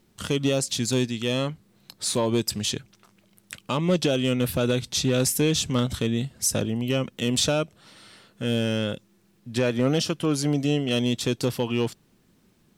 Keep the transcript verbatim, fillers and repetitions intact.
خیلی از چیزهای دیگه هم ثابت میشه. اما جریان فدک چی هستش؟ من خیلی سریع میگم. امشب جریانش رو توضیح میدیم، یعنی چه اتفاقی افتاد